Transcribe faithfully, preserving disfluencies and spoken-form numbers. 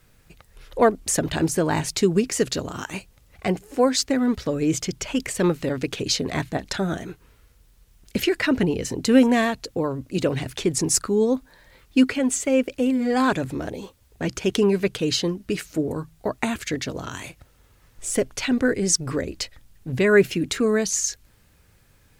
or sometimes the last two weeks of July, and force their employees to take some of their vacation at that time. If your company isn't doing that, or you don't have kids in school, you can save a lot of money by taking your vacation before or after July. September is great. Very few tourists.